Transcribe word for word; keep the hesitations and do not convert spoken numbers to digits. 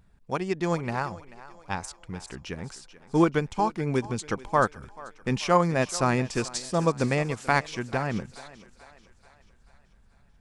"What are you doing now?" asked Mister Jenks, who had been talking with Mister Parker and showing that scientist some of the manufactured diamonds.